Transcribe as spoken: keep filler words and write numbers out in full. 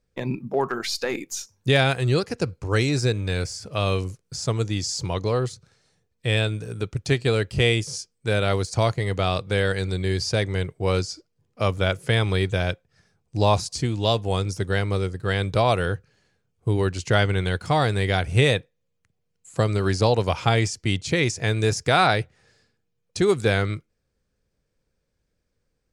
in border states. Yeah, and you look at the brazenness of some of these smugglers, and the particular case that I was talking about there in the news segment was of that family that lost two loved ones, the grandmother, the granddaughter, who were just driving in their car, and they got hit from the result of a high-speed chase. And this guy, two of them